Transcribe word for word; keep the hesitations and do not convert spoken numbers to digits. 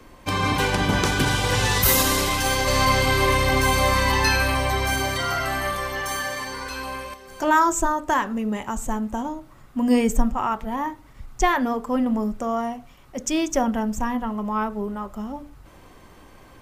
Cloud sao tại mình mày ở sam tao một người xăm phọ ra cha nó khôi nó mừng tôi chỉ chọn làm sai rằng là mọi vụ nó có